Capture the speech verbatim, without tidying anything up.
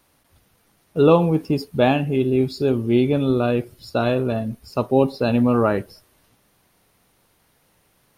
Along with his band he lives a vegan lifestyle and supports animal rights.